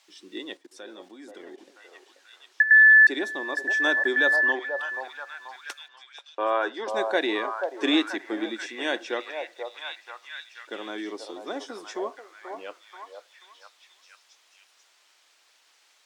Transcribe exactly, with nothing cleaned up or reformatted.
сегодняшний день официально выздоровели. Интересно, у нас начинает появляться новый... А, Южная Корея, третий по величине очаг коронавируса. Знаешь, из-за чего? Нет.